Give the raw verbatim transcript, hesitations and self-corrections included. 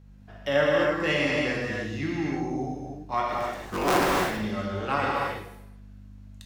everything that you are exploring in your life